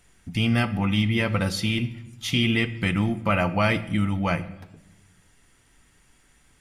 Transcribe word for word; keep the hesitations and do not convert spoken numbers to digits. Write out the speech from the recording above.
Argentina, Bolivia, Brasil, Chile, Perú, Paraguay y Uruguay.